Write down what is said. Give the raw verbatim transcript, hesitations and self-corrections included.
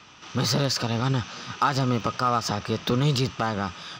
मिसेलेस करेगा ना, आज हमें पक्का आवाज आ कि तू नहीं जीत पाएगा।